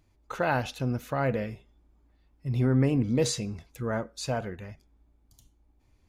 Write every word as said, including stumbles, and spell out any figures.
crashed on the Friday, and he remained missing throughout Saturday.